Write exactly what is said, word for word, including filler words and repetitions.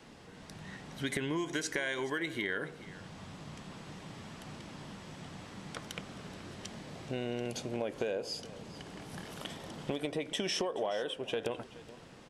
So we can move this guy over to here. Mm, something like this. And we can take two short wires, which I don't